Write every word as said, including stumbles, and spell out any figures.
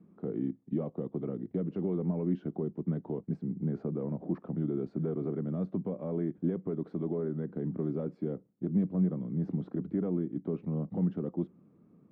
i jako, jako dragi. Ja bi čak volio da malo više koji put neko, mislim, nije sada ono huškam ljude da se deru za vrijeme nastupa, ali lijepo je dok se dogodi neka improvizacija, jer nije planirano, nismo skriptirali i točno komičar ako